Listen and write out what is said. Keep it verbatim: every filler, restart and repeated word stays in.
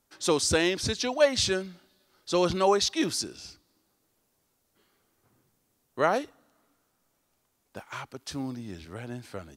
So same situation, so it's no excuses. Right? The opportunity is right in front of